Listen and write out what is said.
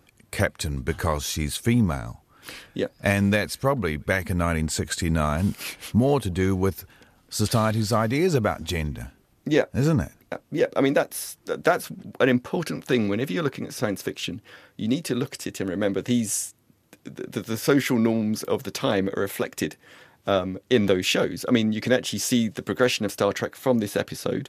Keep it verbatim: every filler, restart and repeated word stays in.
captain because she's female. Yeah. And that's probably, back in nineteen sixty-nine, more to do with society's ideas about gender. Yeah. Isn't it? Yeah, I mean, that's that's an important thing. Whenever you're looking at science fiction, you need to look at it and remember these the, the social norms of the time are reflected um, in those shows. I mean, you can actually see the progression of Star Trek from this episode